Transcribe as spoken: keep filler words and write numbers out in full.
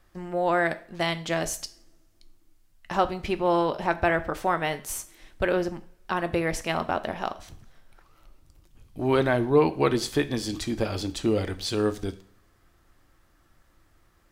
more than just helping people have better performance, but it was on a bigger scale about their health. When I wrote What is Fitness in two thousand two, I'd observed that